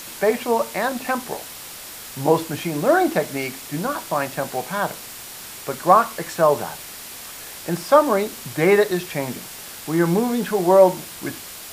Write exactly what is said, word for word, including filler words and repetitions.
facial, and temporal. Most machine learning techniques do not find temporal patterns, but Groq excels at it. In summary, data is changing. We are moving to a world with